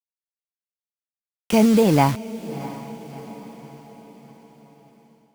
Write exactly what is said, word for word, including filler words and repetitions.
Candela.